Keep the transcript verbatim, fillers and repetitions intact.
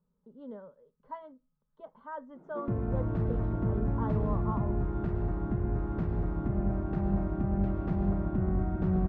you know, kind of get has its own reputation as Iowa All.